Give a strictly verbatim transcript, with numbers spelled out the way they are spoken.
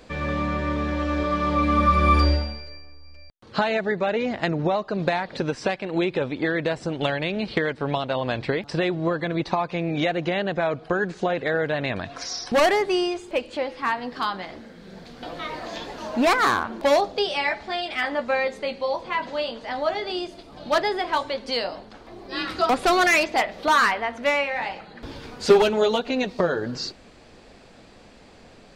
Hi everybody, and welcome back to the second week of Iridescent Learning here at Vermont Elementary. Today we're going to be talking yet again about bird flight aerodynamics. What do these pictures have in common? Yeah, both the airplane and the birds, they both have wings. And what are these, what does it help it do? Well, someone already said it, fly. That's very right. So when we're looking at birds,